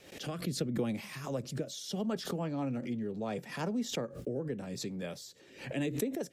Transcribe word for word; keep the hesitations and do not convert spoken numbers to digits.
talking to somebody going, how, like, you've got so much going on in, our, in your life. How do we start organizing this? And I think that's